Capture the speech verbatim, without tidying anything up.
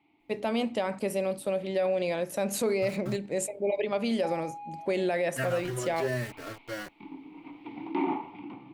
Perfettamente, anche se non sono figlia unica, nel senso che del- essendo la prima figlia sono quella che è È stata la viziata. primogenita, vabbè.